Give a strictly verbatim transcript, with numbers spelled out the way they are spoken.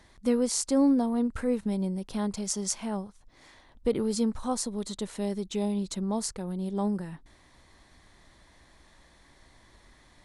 There was still no improvement in the Countess's health, but it was impossible to defer the journey to Moscow any longer.